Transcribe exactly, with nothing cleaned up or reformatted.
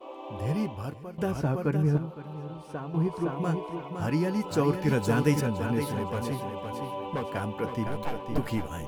धेरै भरपर्दा सहकर्मीहरू सामूहिक रूपमा हरियाली चौरतिर जाँदैछन् भन्ने सुनेपछि म कामप्रति दुखी भएँ।